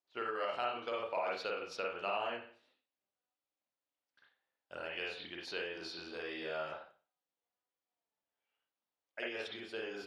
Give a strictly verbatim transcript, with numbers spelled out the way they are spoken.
Sir Hanukkah five seven seven nine. And I guess you could say this is a, uh, I guess you could say this